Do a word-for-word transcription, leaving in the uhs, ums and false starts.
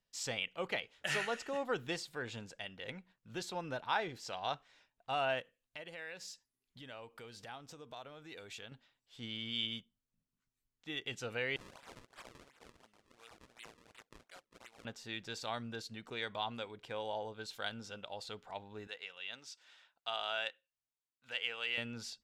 Insane. Okay, so let's go over this version's ending. This one that I saw. Uh, Ed Harris, you know, goes down to the bottom of the ocean. He, it's a very wanted to disarm this nuclear bomb that would kill all of his friends and also probably the aliens. Uh, the aliens